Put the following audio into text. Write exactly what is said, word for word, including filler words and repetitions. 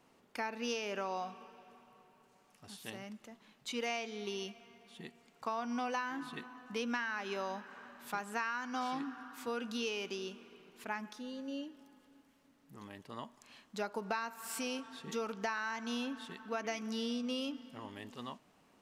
Carriero. Assente. Cirelli. Sì. Connola. Sì. De Maio. Fasano. Sì. Forghieri. Franchini. Al momento no. Giacobazzi. Sì. Giordani. Sì. Guadagnini. Al momento no.